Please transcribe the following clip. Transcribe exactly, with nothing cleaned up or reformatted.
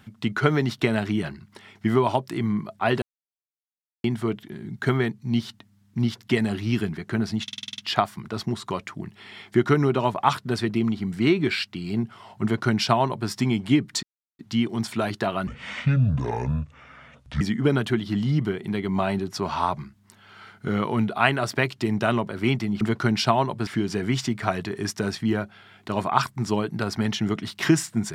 die können wir nicht generieren. Wie wir überhaupt im Alter sehen wird, können wir nicht, nicht generieren. Wir können es nicht schaffen. Das muss Gott tun. Wir können nur darauf achten, dass wir dem nicht im Wege stehen und wir können schauen, ob es Dinge gibt, die uns vielleicht daran hindern, diese übernatürliche Liebe in der Gemeinde zu haben. Und ein Aspekt, den Dunlop erwähnt, den ich, wir können schauen, ob es für sehr wichtig halte, ist, dass wir darauf achten sollten, dass Menschen wirklich Christen sind.